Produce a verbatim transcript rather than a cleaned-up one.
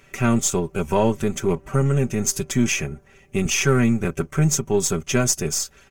council evolved into a permanent institution, ensuring that the principles of justice,